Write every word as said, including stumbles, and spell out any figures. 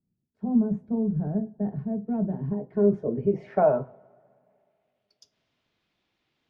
Thomas told her that her brother had cancelled his show.